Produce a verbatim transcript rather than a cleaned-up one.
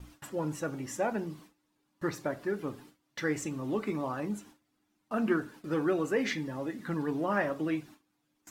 one seventy-seven perspective of tracing the looking lines, under the realization now that you can reliably